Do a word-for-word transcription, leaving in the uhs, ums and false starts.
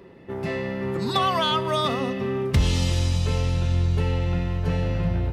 The more I run.